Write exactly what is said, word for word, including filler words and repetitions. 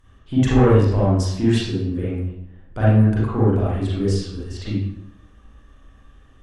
He tore his bonds fiercely in vain, biting at the cord about his wrists with his teeth.